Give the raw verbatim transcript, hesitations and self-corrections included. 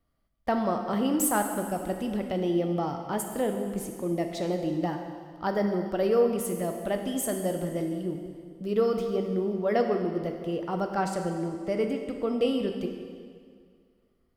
ತಮ್ಮ ಅಹಿಂಸಾತ್ಮಕ ಪ್ರತಿಭಟನೆ ಎಂಬ ಅಸ್ತ್ರ ರೂಪಿಸಿಕೊಂಡ ಕ್ಷಣದಿಂದ ಅದನ್ನು ಪ್ರಯೋಗಿಸಿದ ಪ್ರತಿ ಸಂದರ್ಭದಲ್ಲಿಯೂ ವಿರೋಧಿಯನ್ನು ಒಳಗೊಳ್ಳುವುದಕ್ಕೆ ಅವಕಾಶವನ್ನು ತೆರೆದಿಟ್ಟುಕೊಂಡೇ ಇರುತ್ತಿತ್ತು.